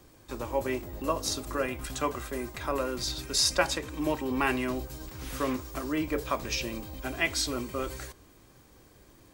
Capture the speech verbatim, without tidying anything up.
To the hobby, lots of great photography, colours, the Static Model Manual from Ariga Publishing, an excellent book.